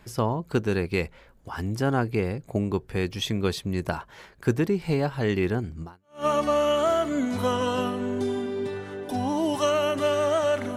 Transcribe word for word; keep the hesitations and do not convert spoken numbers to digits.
그래서 그들에게 완전하게 공급해 주신 것입니다. 그들이 해야 할 일은